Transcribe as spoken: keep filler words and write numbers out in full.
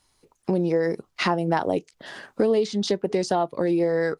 when you're having that like relationship with yourself, or you're